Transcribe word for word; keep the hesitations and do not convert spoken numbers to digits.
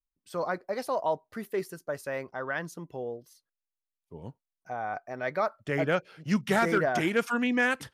so I, I guess I'll, I'll preface this by saying I ran some polls. Cool. Uh, and I got data. A, you gathered data. data for me, Matt?